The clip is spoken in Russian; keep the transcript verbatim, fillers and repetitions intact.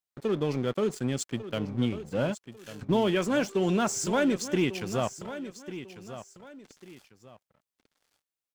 который должен готовиться несколько там дней, да? Но я знаю, что у нас с вами встреча завтра.